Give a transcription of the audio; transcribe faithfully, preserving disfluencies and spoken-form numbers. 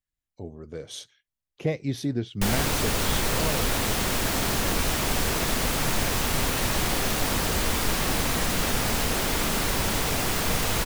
over this. Can't you see this massive swell?